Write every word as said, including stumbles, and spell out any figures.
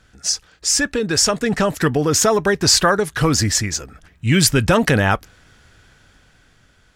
Sip into something comfortable to celebrate the start of cozy season. Use the Dunkin' app